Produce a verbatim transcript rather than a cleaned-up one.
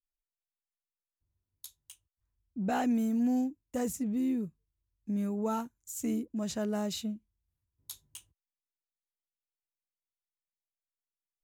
Bámi mú tẹ́sbíù mi wá sí mọ́ṣáláṣí.